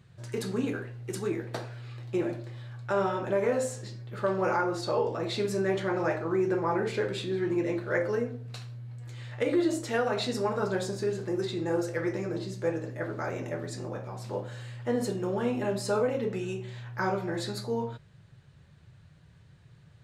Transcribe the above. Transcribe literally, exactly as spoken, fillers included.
It's weird. It's weird. Anyway, um, and I guess from what I was told, like she was in there trying to like read the monitor strip, but she was reading it incorrectly. And you could just tell like she's one of those nursing students that thinks that she knows everything and that she's better than everybody in every single way possible. And it's annoying, and I'm so ready to be out of nursing school.